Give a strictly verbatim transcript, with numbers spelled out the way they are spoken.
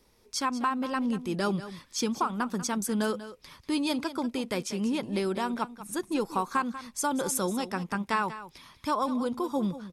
một trăm ba mươi lăm nghìn tỷ đồng, chiếm khoảng năm phần trăm dư nợ. Tuy nhiên, các công ty tài chính hiện đều đang gặp rất nhiều khó khăn do nợ xấu ngày càng tăng cao. Theo ông Nguyễn Quốc Hùng,